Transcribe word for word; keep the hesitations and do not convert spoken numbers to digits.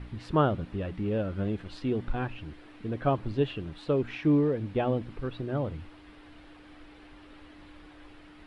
He smiled at the idea of any facile passion in the composition of so sure and gallant a personality.